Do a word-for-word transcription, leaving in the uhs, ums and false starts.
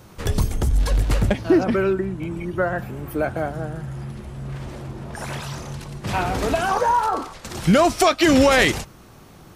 I believe I can fly. I, no, no! No fucking way!